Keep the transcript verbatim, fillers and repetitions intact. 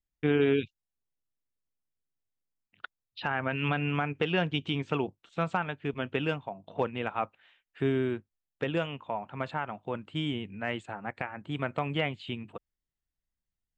คือใช่มันมันมันเป็นเรื่องจริงๆสรุปสั้นๆก็คือมันเป็นเรื่องของคนนี่แหละครับคือเป็นเรื่องของธรรมชาติของคนที่ในสถานการณ์ที่มันต้องแย่งชิงผล